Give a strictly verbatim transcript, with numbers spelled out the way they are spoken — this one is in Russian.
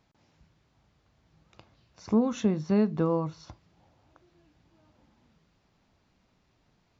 слушать зе дорс